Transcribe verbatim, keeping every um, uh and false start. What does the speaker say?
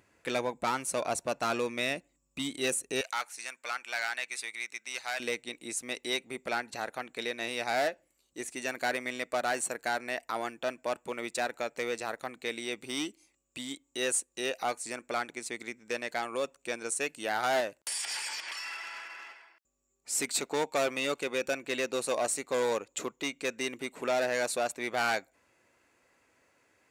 के लगभग पाँच सौ अस्पतालों में P S A oxygen plant लगाने की स्वीकृति दी है, लेकिन इसमें एक भी प्लांट झारखंड के लिए नहीं है। इसकी जानकारी मिलने पर राज्य सरकार ने आवंटन पर पुनर्विचार करते हुए झारखंड के लिए भी P S A oxygen plant की स्वीकृति देने का अनुरोध केंद्र से किया है। शिक्षकों कर्मियों के वेतन के लिए दो सौ अस्सी करोड़, छुट्टी के दिन भी खुला रहेगा स्वास्थ्य विभाग।